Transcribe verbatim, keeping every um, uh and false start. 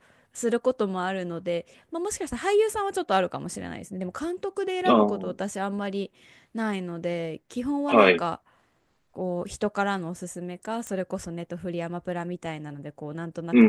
することもあるので、まあ、もしかしたら俳優さんはちょっとあるかもしれないですね。でも監督で選ぶことあ私あんまりないので、基本はあ、はい。なんかこう人からのおすすめか、それこそネットフリアマプラみたいなのでこうなんとなうく